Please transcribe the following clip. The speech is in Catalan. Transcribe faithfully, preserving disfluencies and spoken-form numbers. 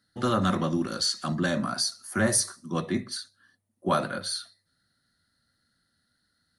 Volta de nervadures, emblemes, frescs gòtics, quadres.